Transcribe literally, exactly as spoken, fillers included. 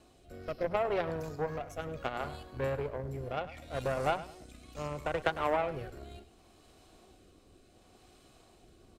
Satu hal yang gue nggak sangka dari All New Rush adalah uh, tarikan awalnya.